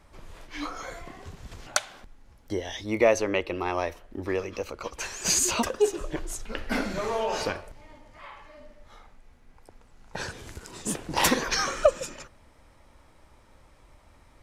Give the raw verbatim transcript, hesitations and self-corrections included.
Yeah, you guys are making my life really difficult. so, Sorry.